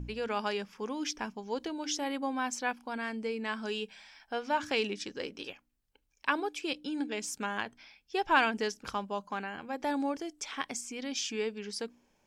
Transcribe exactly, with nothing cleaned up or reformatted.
دیگه راه‌های فروش، تفاوت مشتری با مصرف کننده نهایی و خیلی چیزای دیگه. اما توی این قسمت یه پرانتز میخوام وا کنم و در مورد تأثیر شیوع ویروس